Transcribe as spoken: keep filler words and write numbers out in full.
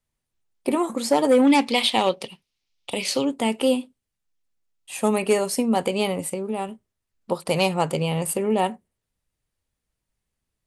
Queremos cruzar de una playa a otra. Resulta que yo me quedo sin batería en el celular, vos tenés batería en el celular,